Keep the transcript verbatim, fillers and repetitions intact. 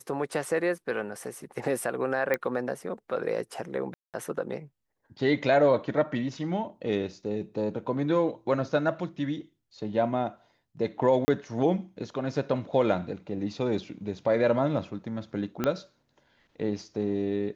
visto muchas series, pero no sé si tienes alguna recomendación. Podría echarle un vistazo también. Sí, claro, aquí rapidísimo. Este, te recomiendo, bueno, está en Apple T V, se llama The Crowded Room, es con ese Tom Holland, el que le hizo de, su- de Spider-Man las últimas películas. Este,